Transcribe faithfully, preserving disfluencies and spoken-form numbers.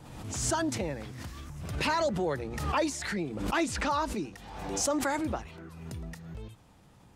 sun tanning, paddleboarding, ice cream, iced coffee. Some for everybody.